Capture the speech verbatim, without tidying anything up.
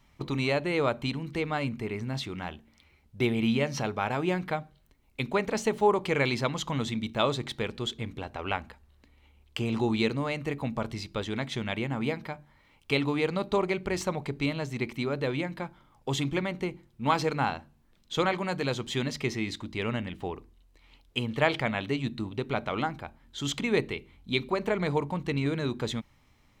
oportunidad de debatir un tema de interés nacional. ¿Deberían salvar a Avianca? Encuentra este foro que realizamos con los invitados expertos en Plata Blanca. ¿Que el gobierno entre con participación accionaria en Avianca? ¿Que el gobierno otorgue el préstamo que piden las directivas de Avianca? ¿O simplemente no hacer nada? Son algunas de las opciones que se discutieron en el foro. Entra al canal de YouTube de Plata Blanca, suscríbete y encuentra el mejor contenido en educación.